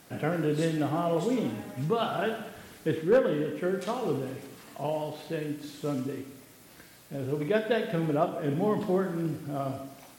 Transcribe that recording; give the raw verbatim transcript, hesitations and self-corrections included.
I turned it into Halloween, but it's really a church holiday, All Saints Sunday. And so we got that coming up, and more important, uh,